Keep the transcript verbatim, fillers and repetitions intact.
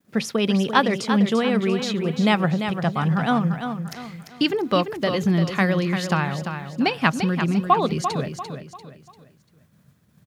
persuading the other to enjoy a read she would never have picked up on her own. Even a book that isn't entirely your style may have some redeeming qualities to it.